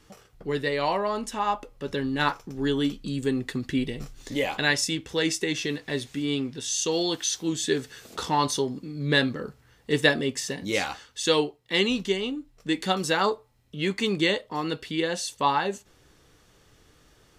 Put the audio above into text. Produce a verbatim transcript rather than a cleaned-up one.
where they are on top, but they're not really even competing. Yeah. And I see PlayStation as being the sole exclusive console member, if that makes sense. Yeah. So any game that comes out, you can get on the P S five